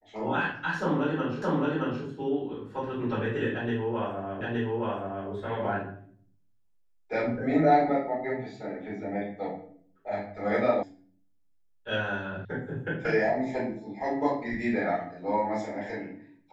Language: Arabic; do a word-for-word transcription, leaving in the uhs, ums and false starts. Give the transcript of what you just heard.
هو أح- احسن مهاجم انا احسن مهاجم انا شفته في فتره متابعتي للاهلي هو الاهلي هو وسام ابو علي. طب مين اجمد مهاجم في الس... في الزمالك؟ طب هتبقى كده على آه في يا عم في ال- في الحقبه الجديده، يعني اللي هو مثلا اخر